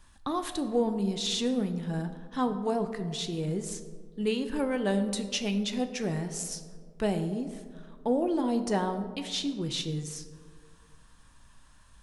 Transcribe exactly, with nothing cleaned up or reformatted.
After warmly assuring her how welcome she is, leave her alone to change her dress, bathe, or lie down if she wishes.